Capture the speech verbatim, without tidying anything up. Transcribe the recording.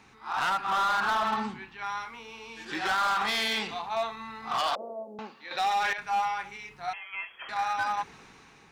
आत्मानं सृजामि सृजामि अहं यदा यदा हि